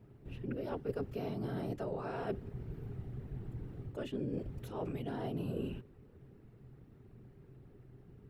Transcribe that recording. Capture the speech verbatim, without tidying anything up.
ฉันก็อยากไปกับแกไงแต่ว่าก็ฉันสอบไม่ได้นี่